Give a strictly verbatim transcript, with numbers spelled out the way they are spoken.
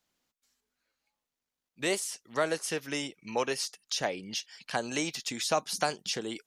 This relatively modest change can lead to substantially